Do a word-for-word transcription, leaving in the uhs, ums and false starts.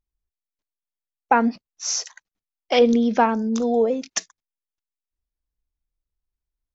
Bant yn ei fan-lwyd.